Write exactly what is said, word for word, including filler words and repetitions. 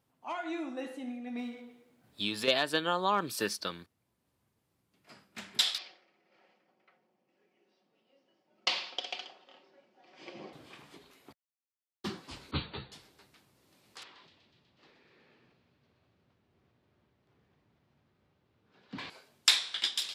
Are you listening to me? Use it as an alarm system.